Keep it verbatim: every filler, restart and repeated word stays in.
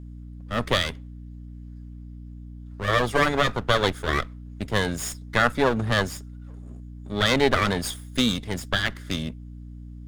Okay. Well, I was wrong about the belly flop, because Garfield has landed on his feet, his back feet,